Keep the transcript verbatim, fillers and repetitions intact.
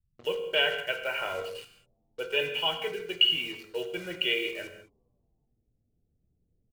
looked back at the house, but then pocketed the keys, opened the gate, and